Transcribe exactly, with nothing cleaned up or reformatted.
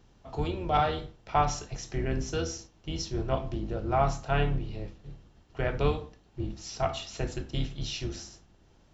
going by past experiences, this will not be the last time we have grappled with such sensitive issues.